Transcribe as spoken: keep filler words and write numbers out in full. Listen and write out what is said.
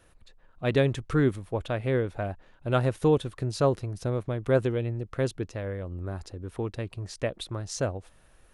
I don't approve of what I hear of her, and I have thought of consulting some of my brethren in the presbytery on the matter before taking steps myself.